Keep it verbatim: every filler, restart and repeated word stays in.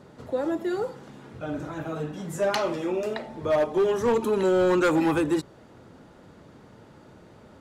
Quoi Mathéo? On est en train de faire des pizzas au Léon. Bah bonjour tout le monde, vous m'en faites déjà.